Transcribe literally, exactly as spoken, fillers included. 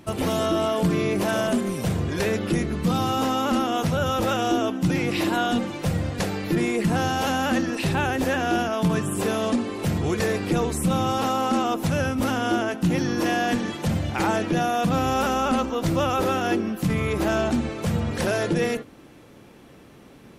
أطاويها لك قبال ربي حط فيها الحلا والزور، ولك أوصاف ما كل العذار ظفرا فيها خذت